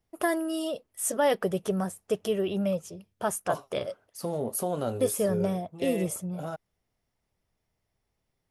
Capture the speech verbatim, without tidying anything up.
簡単に素早くできます。できるイメージ。パスタっあ、て。そう、そうなんでですよす。ね。いいでで、すね。